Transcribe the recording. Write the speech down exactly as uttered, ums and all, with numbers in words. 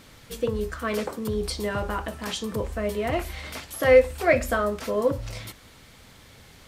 Everything you kind of need to know about a fashion portfolio. So for example,